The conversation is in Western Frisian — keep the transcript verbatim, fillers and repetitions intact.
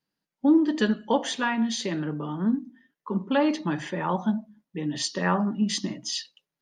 Hûnderten opsleine simmerbannen, kompleet mei felgen, binne stellen yn snits.